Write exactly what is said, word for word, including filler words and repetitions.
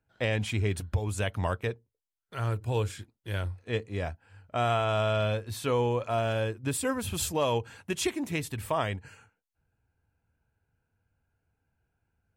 And she hates Bozek Market. Uh, Polish, yeah. It, yeah. Uh, so uh, the service was slow. The chicken tasted fine.